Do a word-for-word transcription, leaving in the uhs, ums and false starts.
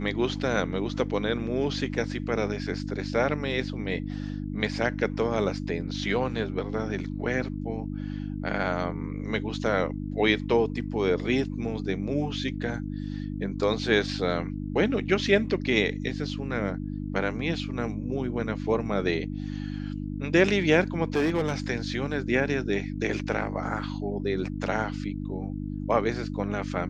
Me gusta, me gusta poner música así para desestresarme, eso me, me saca todas las tensiones, ¿verdad? Del cuerpo. Ah, me gusta oír todo tipo de ritmos, de música. Entonces, ah, bueno, yo siento que esa es una, para mí es una muy buena forma de, de aliviar, como te digo, las tensiones diarias de, del trabajo, del tráfico, o a veces con la familia.